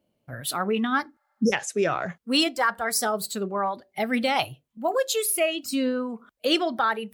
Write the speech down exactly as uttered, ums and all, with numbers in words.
Are we not? Yes, we are. We adapt ourselves to the world every day. What would you say to able-bodied